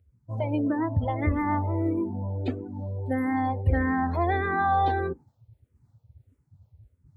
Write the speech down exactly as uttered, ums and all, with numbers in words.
Saying but life that comes